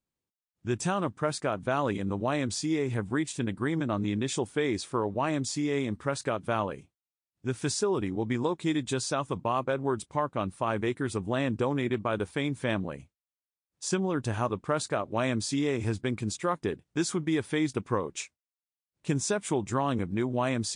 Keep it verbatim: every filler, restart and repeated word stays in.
The town of Prescott Valley and the Y M C A have reached an agreement on the initial phase for a Y M C A in Prescott Valley. The facility will be located just south of Bob Edwards Park on five acres of land donated by the Fain family. Similar to how the Prescott Y M C A has been constructed, this would be a phased approach. Conceptual drawing of new Y M C